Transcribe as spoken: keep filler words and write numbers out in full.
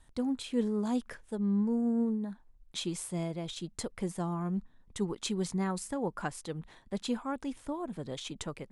"Don't you like the moon?" she said as she took his arm, to which he was now so accustomed that she hardly thought of it as she took it.